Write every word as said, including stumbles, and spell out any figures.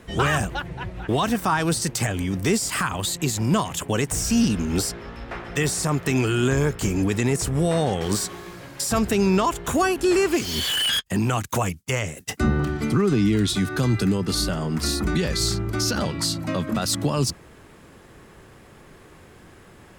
Well, what if I was to tell you this house is not what it seems? There's something lurking within its walls. Something not quite living and not quite dead. Through the years, you've come to know the sounds, yes, sounds of Pascual's